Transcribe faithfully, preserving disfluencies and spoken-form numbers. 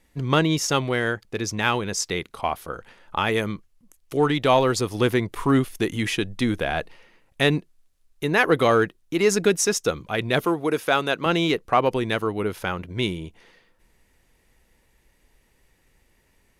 money somewhere that is now in a state coffer. I am forty dollars of living proof that you should do that. And in that regard, it is a good system. I never would have found that money. It probably never would have found me.